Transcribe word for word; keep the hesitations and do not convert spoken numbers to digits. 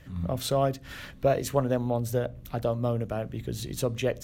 mm. offside. But it's one of them ones that I don't moan about because it's objective.